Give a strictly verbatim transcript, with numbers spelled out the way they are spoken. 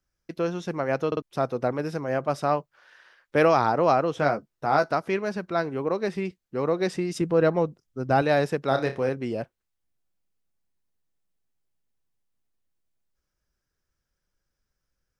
y todo eso se me había, to- o sea, totalmente se me había pasado. Pero Aro, Aro, o sea, está, está firme ese plan. Yo creo que sí, yo creo que sí, sí podríamos darle a ese plan después del billar.